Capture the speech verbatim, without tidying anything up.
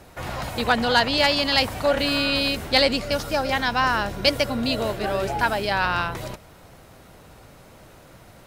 Y cuando la vi ahí en el Aizkorri, ya le dije, hostia, Ollana, va, vente conmigo, pero estaba ya